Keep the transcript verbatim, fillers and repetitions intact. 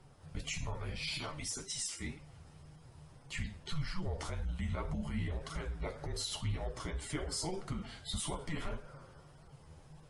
Mais tu n'en es jamais satisfait. Tu es toujours en train de l'élaborer, en train de la construire, en train de faire en sorte que ce soit pérenne.